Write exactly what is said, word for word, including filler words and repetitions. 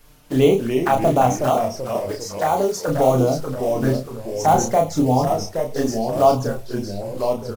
Lake, Lake Athabasca straddles the border with Saskatchewan, is larger.